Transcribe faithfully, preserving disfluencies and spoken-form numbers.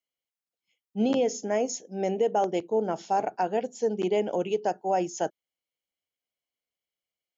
Ni ez naiz mendebaldeko nafar agertzen diren horietakoa izaten.